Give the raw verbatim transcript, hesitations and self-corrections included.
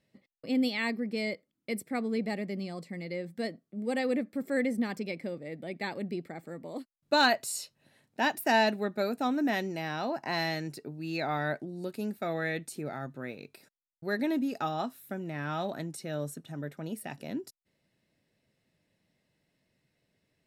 in the aggregate, it's probably better than the alternative. But what I would have preferred is not to get COVID. Like, that would be preferable. But that said, we're both on the mend now, and we are looking forward to our break. We're going to be off from now until September twenty-second.